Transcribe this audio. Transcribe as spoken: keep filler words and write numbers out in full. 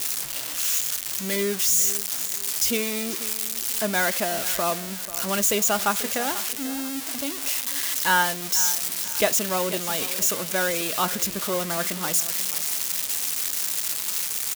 moves to America from, I want to say South Africa, mm, I think, and gets enrolled in like a sort of very archetypical American high school.